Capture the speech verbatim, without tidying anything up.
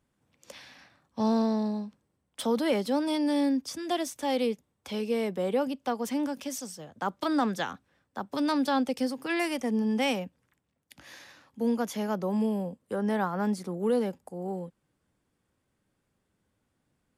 어 저도 예전에는 츤데레 스타일이 되게 매력 있다고 생각했었어요. 나쁜 남자, 나쁜 남자한테 계속 끌리게 됐는데 뭔가 제가 너무 연애를 안 한 지도 오래됐고